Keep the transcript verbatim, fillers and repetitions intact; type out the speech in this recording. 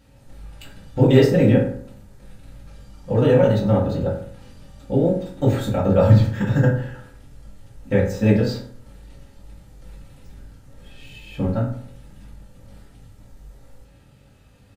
Bu ilerisi nereye gidiyor? Orada yer var ya nişandan atlasıyla. Oo, of süper atladık abicim. Evet, nereye gidiyoruz? Şuradan.